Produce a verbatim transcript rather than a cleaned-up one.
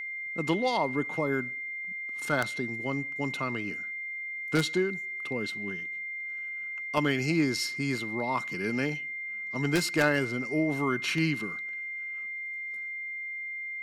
The law required fasting one one time a year. This dude, twice a week. I mean, he is he's a rocket, isn't he? I mean, this guy is an overachiever.